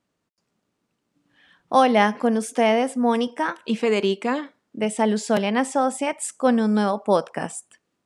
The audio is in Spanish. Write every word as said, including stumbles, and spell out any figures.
Hola, con ustedes Mónica y Federica de Salusolian Associates con un nuevo podcast.